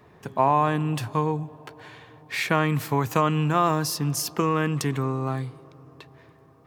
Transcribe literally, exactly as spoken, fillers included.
The awe and hope shine forth on us in splendid light.